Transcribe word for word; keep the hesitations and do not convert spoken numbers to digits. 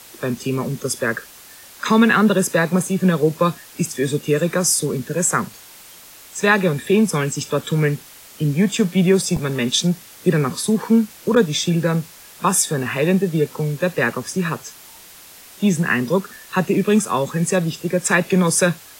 beim Thema Untersberg. Kaum ein anderes Bergmassiv in Europa ist für Esoteriker so interessant. Zwerge und Feen sollen sich dort tummeln. In YouTube-Videos sieht man Menschen, die danach suchen oder die schildern, was für eine heilende Wirkung der Berg auf sie hat. Diesen Eindruck hatte übrigens auch ein sehr wichtiger Zeitgenosse,